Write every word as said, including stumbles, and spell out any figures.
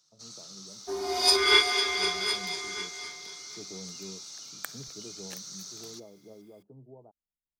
这时候你就平时的时候，你是说要要要蒸锅吧？